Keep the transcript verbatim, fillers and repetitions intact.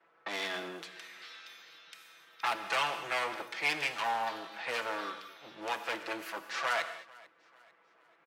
And I don't know, depending on, Heather, what they do for track